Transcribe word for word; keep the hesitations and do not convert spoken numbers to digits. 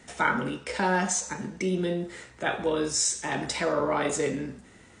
family curse and demon that was um, terrorizing